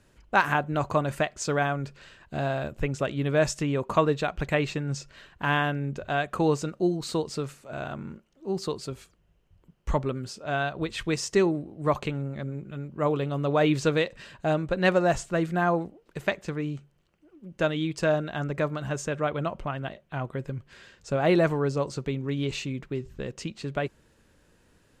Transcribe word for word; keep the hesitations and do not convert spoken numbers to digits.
That had knock-on effects around uh, things like university or college applications, and uh, caused an all sorts of um, all sorts of problems, uh, which we're still rocking and, and rolling on the waves of it. Um, but nevertheless, they've now effectively done a U-turn, and the government has said, right, we're not applying that algorithm. So A-level results have been reissued with the teachers' base.